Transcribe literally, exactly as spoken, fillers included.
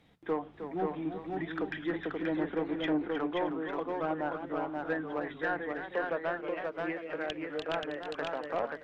To długi, blisko trzydziestokilometrowy ciąg drogowy od Banach do węzła Ściany. To zadanie jest realizowane w etapach.